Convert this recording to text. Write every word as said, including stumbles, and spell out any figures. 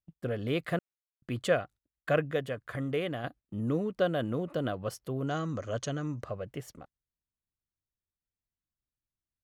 चित्रलेखन् अपि च कर्गजखण्डेन नूतननूतनवस्तूनां रचनं भवति स्म।